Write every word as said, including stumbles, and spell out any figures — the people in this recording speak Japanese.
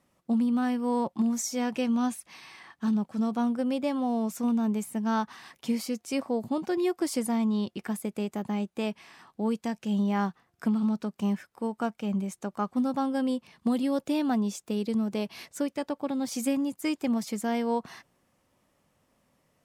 お見舞いを申し上げます。あのこの番組でもそうなんですが、九州地方本当によく取材に行かせていただいて、大分県や熊本県、福岡県ですとか、この番組森をテーマにしているので、そういったところの自然についても取材を